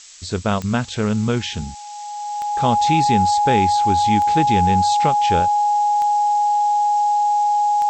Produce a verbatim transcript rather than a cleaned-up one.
about matter and motion. Cartesian space was Euclidean in structure.